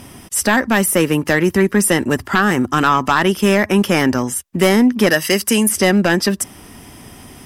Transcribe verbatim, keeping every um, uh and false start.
Start by saving thirty-three percent with Prime on all body care and candles. Then get a fifteen stem bunch of... T-